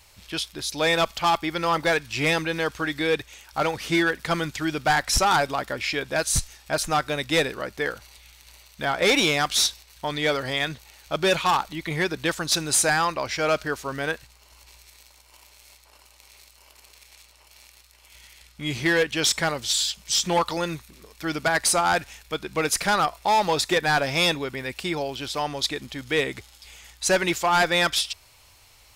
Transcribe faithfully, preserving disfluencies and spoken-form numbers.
just it's laying up top, even though I've got it jammed in there pretty good. I don't hear it coming through the back side like I should. That's that's not going to get it right there. Now eighty amps on the other hand, a bit hot. You can hear the difference in the sound. I'll shut up here for a minute. You hear it just kind of snorkeling through the backside, but the, but it's kind of almost getting out of hand with me. The keyhole's just almost getting too big. seventy-five amps.